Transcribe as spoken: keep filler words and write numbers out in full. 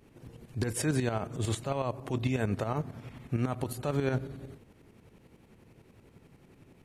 Decyzja została podjęta na podstawie